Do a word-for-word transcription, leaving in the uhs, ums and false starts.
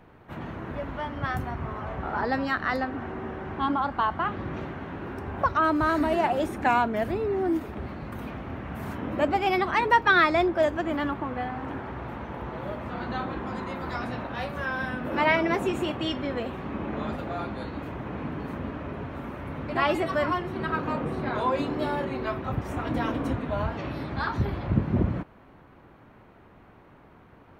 Yan ba mama mo? Oh, alam niya, alam. Mama or papa? Baka mamaya is scammer yun. Dapat ba tinanong, ano ba pangalan ko? Dapat ba tinanong kung gano'n? Saka dapat pag hindi magkakasal, ay ma'am. Marami naman C C T V eh. Oo, sa bagay. Naisip ko. Nakakap siya. Oo, yun nga rin. Nakakap sa jacket siya, diba? Ah.